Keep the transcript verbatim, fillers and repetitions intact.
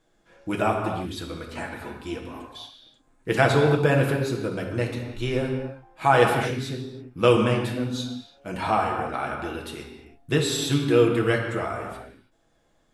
without the use of a mechanical gearbox. It has all the benefits of the magnetic gear, high efficiency, low maintenance, and high reliability. This pseudo-direct drive